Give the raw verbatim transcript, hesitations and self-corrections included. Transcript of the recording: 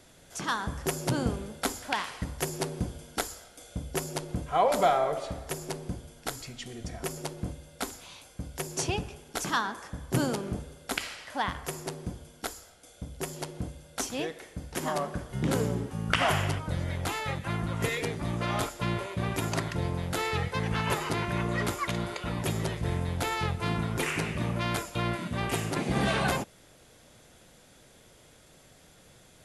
Talk, boom, clap. How about you teach me to tap? Tick, tock, boom, clap. Tick, tock, boom, clap. Tick, tock,